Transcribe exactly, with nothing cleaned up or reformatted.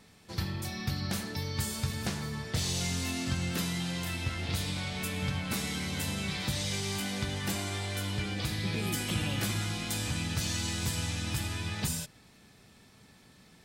Beat Gang.